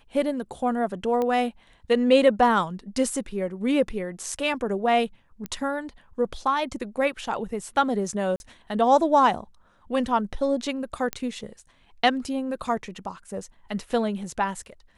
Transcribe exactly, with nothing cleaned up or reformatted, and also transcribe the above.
hid in the corner of a doorway, then made a bound, disappeared, reappeared, scampered away, returned, replied to the grape shot with his thumb at his nose, and all the while went on pillaging the cartouches, emptying the cartridge boxes, and filling his basket,